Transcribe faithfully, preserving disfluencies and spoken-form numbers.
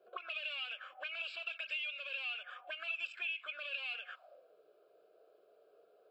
ക്കുന്നവരാണ്, ഞങ്ങൾ സദഖ ചെയ്യുന്നവരാണ്, ഞങ്ങൾ നിസ്കരിക്കുന്നവരാണ്.